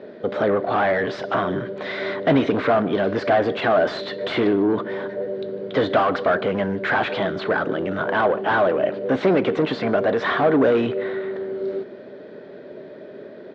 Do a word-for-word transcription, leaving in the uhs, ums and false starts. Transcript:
The play requires um, anything from, you know, this guy's a cellist to there's dogs barking and trash cans rattling in the alley- alleyway. The thing that gets interesting about that is how do a